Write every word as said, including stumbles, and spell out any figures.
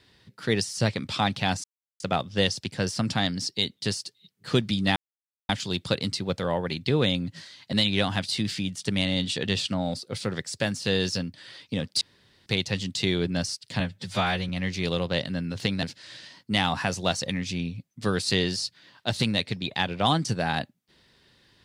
create a second podcast about this, because sometimes it just could be naturally put into what they're already doing, and then you don't have two feeds to manage additional sort of expenses and, you know, to pay attention to, and thus kind of dividing energy a little bit. And then the thing that now has less energy versus a thing that could be added on to that